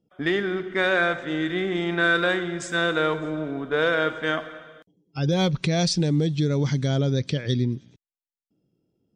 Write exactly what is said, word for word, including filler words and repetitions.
للكافرين ليس له دافع عذاب كاسنا مجرى وحقالة كعلن